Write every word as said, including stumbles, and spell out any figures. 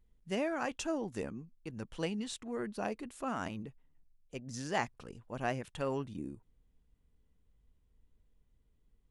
There I told them, in the plainest words I could find, exactly what I have told you.